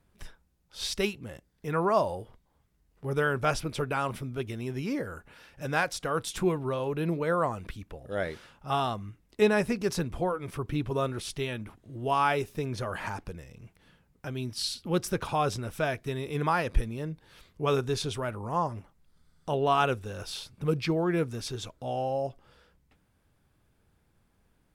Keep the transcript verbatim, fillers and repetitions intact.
statement in a row where their investments are down from the beginning of the year. And that starts to erode and wear on people. Right. Um, and I think it's important for people to understand why things are happening. I mean, what's the cause and effect? And in my opinion, whether this is right or wrong, a lot of this, the majority of this is all